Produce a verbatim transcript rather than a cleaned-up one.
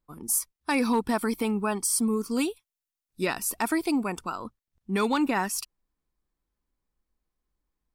I hope everything went smoothly? Yes, everything went well. No one guessed.